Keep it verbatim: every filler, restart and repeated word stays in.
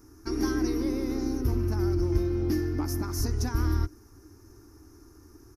Andare lontano, bastasse già